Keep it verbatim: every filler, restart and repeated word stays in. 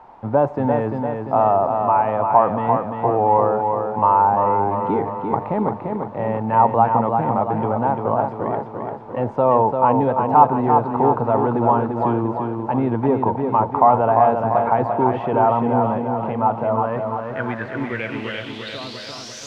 Invest in is uh, my apartment or my gear, my camera, camera, and now Black on No Cam. I've been doing that for the last three years. And so I knew at the top of the year it was cool because I really wanted to, I needed a vehicle. My car that I had since like high school shit out on me when I came out to L A. And we just Ubered everywhere.